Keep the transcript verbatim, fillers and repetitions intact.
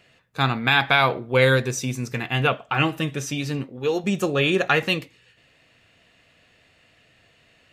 kind of map out where the season's going to end up. I don't think the season will be delayed. I think